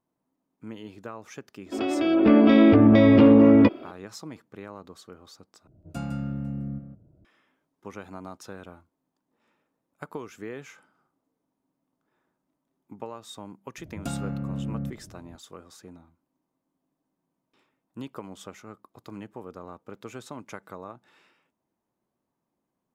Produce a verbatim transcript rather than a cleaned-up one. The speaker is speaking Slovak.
mi ich dal všetkých za sebou. A ja som ich prijala do svojho srdca. Požehnaná dcéra, ako už vieš, bola som očitým svedkom zmrtvých stania svojho syna. Nikomu sa však o tom nepovedala, pretože som čakala,